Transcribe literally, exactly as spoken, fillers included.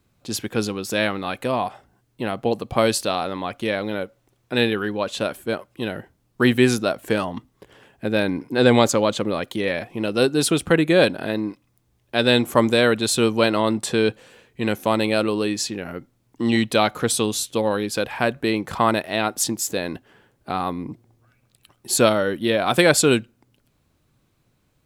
just because it was there. I'm like, oh, you know, I bought the poster, and I'm like, yeah, I'm gonna, I need to rewatch that film, you know, revisit that film, and then and then once I watched it, I'm like, yeah, you know, th- this was pretty good, and and then from there it just sort of went on to, you know, finding out all these, you know, new Dark Crystal stories that had been kind of out since then. Um, so yeah, I think I sort of